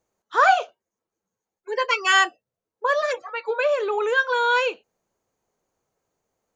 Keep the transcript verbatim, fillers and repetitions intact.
เฮ้ยมึงจะแต่งงานเมื่อไหร่ทำไมกูไม่เห็นรู้เรื่องเลย